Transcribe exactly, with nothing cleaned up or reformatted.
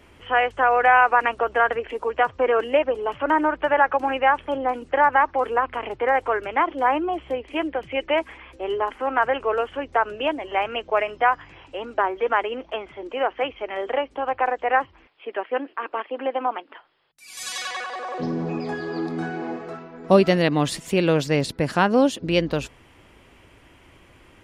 A esta hora van a encontrar dificultad, pero leve, en la zona norte de la comunidad, en la entrada por la carretera de Colmenar, la eme seiscientos siete en la zona del Goloso y también en la eme cuarenta en Valdemarín en sentido A seis. En el resto de carreteras, situación apacible de momento. Hoy tendremos cielos despejados, vientos